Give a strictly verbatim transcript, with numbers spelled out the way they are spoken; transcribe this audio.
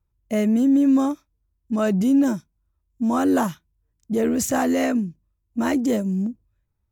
ẹ̀mí mímọ́, mọ̀dínà, mọ́là, jerúsálẹ́mù, májẹ̀mú,